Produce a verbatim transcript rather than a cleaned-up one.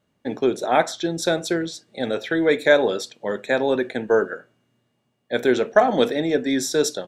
includes oxygen sensors and a three-way catalyst or catalytic converter. If there's a problem with any of these systems,